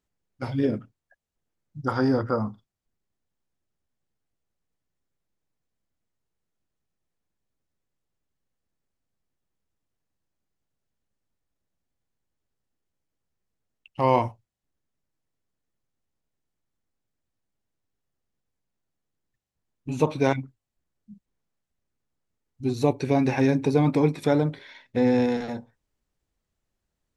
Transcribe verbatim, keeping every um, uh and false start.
ده حقيقة. ده حقيقة فعلا. اه. بالظبط ده. بالظبط فعلا دي حقيقة، انت زي ما انت قلت فعلا. آه،